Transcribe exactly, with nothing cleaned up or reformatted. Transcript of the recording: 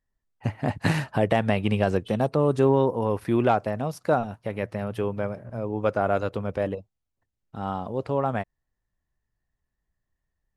हर time Maggi नहीं खा सकते ना, तो जो फ्यूल आता है ना उसका, क्या कहते हैं वो, जो मैं अ, वो बता रहा था तुम्हें पहले। हाँ वो थोड़ा